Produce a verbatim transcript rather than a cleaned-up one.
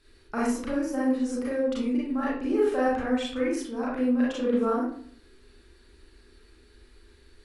I suppose then it is a go, do you think you might be a fair parish priest without being much of a divine?